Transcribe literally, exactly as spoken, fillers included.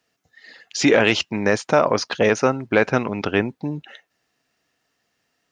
Sie errichten Nester aus Gräsern, Blättern und Rinden.